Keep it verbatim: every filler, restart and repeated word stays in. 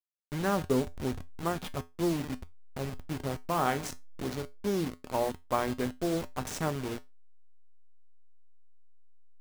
Another was much applauded and his advice was approved of by the whole assembly.